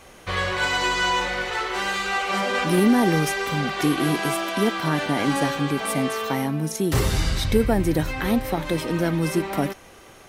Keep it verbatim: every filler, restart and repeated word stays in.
GEMALost punkt de ist Ihr Partner in Sachen lizenzfreier Musik. Stöbern Sie doch einfach durch unser Musikportal